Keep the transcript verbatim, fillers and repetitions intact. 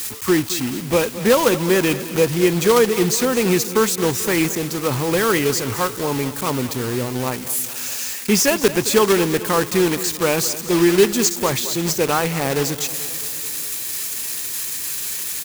preachy, but Bill admitted that he enjoyed inserting his personal faith into the hilarious and heartwarming commentary on life. He said that the children in the cartoon expressed the religious questions that I had as a child.